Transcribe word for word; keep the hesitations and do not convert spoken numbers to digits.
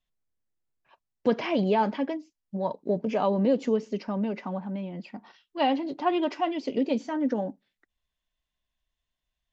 不太一样，它跟我我不知道，我没有去过四川，我没有尝过他们那边的串，我感觉它它这个串就是有点像那种